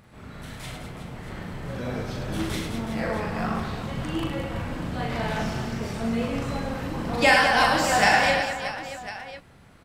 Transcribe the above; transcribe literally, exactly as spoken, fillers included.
There we go. Yeah, that was sad.